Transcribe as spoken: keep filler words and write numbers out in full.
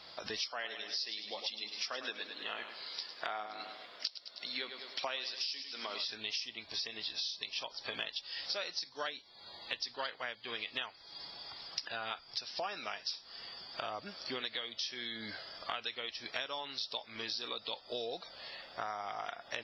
their training and see what you need to train them in. You know, um, your players that shoot the most and their shooting percentages, their shots per match. So it's a great, it's a great way of doing it. Now, uh, to find that, um, you want to go to either go to addons dot mozilla dot org uh, and